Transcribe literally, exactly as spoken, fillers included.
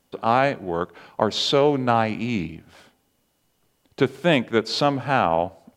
I work are so naive to think that somehow